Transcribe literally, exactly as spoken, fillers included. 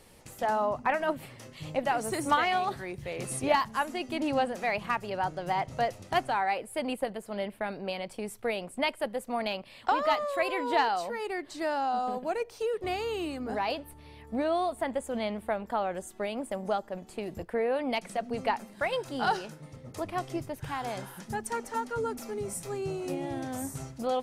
So I don't know if, if that was a smile. Angry face. Yes. Yeah, I'm thinking he wasn't very happy about the vet, but that's all right. Cindy sent this one in from Manitou Springs. Next up this morning, we've oh, got Trader Joe. Trader Joe. What a cute name. Right? Rule sent this one in from Colorado Springs, and welcome to the crew. Next up, we've got Frankie. Oh. Look how cute this cat is. That's how Taco looks when he sleeps. Yeah. The little